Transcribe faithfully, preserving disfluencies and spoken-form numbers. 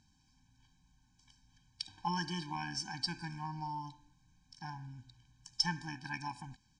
all I did was I took a normal um, template that I got from